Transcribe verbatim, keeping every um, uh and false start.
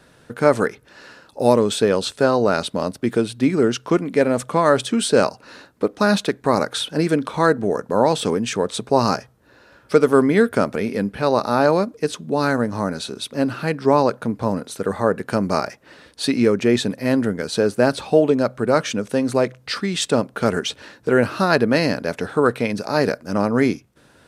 recovery. Auto sales fell last month because dealers couldn't get enough cars to sell, but plastic products and even cardboard are also in short supply. For the Vermeer Company in Pella, Iowa, it's wiring harnesses and hydraulic components that are hard to come by. C E O Jason Andringa says that's holding up production of things like tree stump cutters that are in high demand after Hurricanes Ida and Henri.